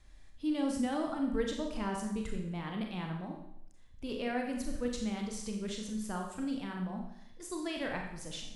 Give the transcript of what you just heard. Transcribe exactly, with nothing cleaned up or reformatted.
He knows no unbridgeable chasm between man and animal. The arrogance with which man distinguishes himself from the animal is the later acquisition.